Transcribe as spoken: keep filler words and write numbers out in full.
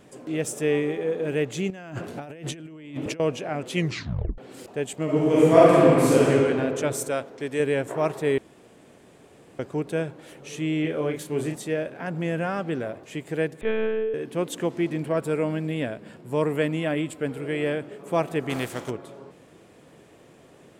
Este regina a regelui George al cincilea. Deci mă bucur foarte mult să fiu în această clădire foarte făcută și o expoziție admirabilă și cred că toți copiii din toată România vor veni aici pentru că e foarte bine făcut.